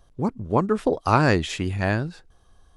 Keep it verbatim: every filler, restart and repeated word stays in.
What wonderful eyes she has!